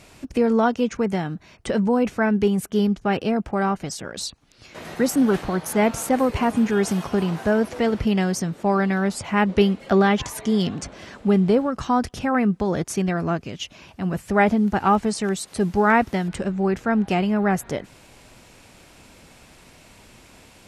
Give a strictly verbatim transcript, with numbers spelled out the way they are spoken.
keep their luggage with them to avoid from being schemed by airport officers. Recent reports said several passengers, including both Filipinos and foreigners, had been alleged schemed when they were caught carrying bullets in their luggage and were threatened by officers to bribe them to avoid from getting arrested.